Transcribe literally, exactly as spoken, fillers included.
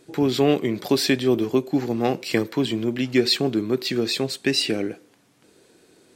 Proposons une procédure de recouvrement qui impose une obligation de motivation spéciale.